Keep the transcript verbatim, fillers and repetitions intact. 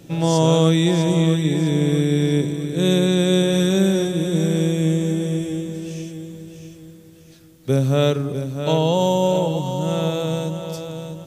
مایه به هر آهت